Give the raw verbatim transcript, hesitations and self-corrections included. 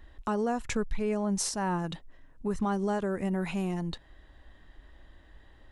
I left her pale and sad, with my letter in her hand.